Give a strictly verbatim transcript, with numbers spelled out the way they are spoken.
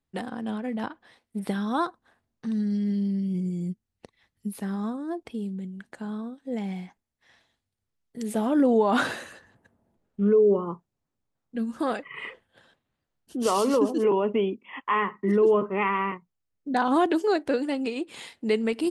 Đó, đó, đó, đó. Gió. Ừm, gió thì mình có là gió lùa. Lùa. Đúng rồi. Gió lùa, lùa gì? À, lùa gà. Đó, đúng rồi, tưởng là nghĩ đến mấy cái